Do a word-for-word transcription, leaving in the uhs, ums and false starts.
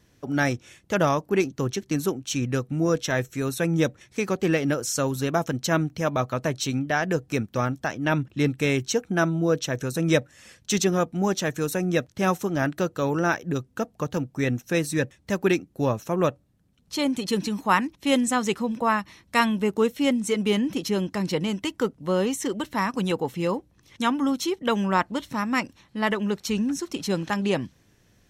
động này. Theo đó, quy định tổ chức tín dụng chỉ được mua trái phiếu doanh nghiệp khi có tỷ lệ nợ xấu dưới ba phần trăm theo báo cáo tài chính đã được kiểm toán tại năm liền kề trước năm mua trái phiếu doanh nghiệp, trừ trường hợp mua trái phiếu doanh nghiệp theo phương án cơ cấu lại được cấp có thẩm quyền phê duyệt theo quy định của pháp luật. Trên thị trường chứng khoán, phiên giao dịch hôm qua, càng về cuối phiên diễn biến thị trường càng trở nên tích cực với sự bứt phá của nhiều cổ phiếu. Nhóm blue chip đồng loạt bứt phá mạnh là động lực chính giúp thị trường tăng điểm.